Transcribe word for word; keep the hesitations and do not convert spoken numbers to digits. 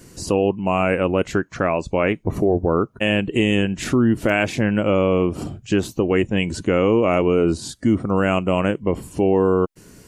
sold my electric trials bike before work. And in true fashion of just the way things go, I was goofing around on it before